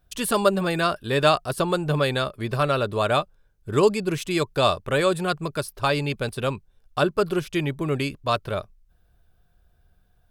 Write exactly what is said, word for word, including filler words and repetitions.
దృష్టి సంబంధమైన లేదా అసంబంధమైన విధానాల ద్వారా రోగి దృష్టి యొక్క ప్రయోజనాత్మక స్థాయిని పెంచడం అల్పదృష్టి నిపుణుడి పాత్ర.